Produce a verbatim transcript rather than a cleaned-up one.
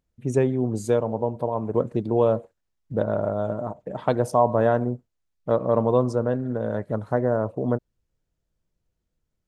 في زيه ومش زي رمضان طبعا دلوقتي اللي هو بقى حاجة صعبة يعني. رمضان زمان كان حاجة فوق ما